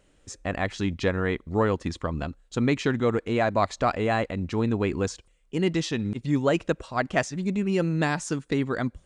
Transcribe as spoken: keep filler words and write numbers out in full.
and actually generate royalties from them. So make sure to go to A I box dot A I and join the waitlist. In addition, if you like the podcast, if you could do me a massive favor and